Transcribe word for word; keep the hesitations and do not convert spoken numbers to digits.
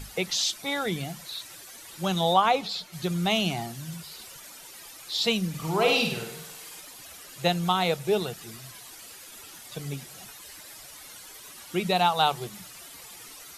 experience when life's demands seem greater than my ability to meet them. Read that out loud with me.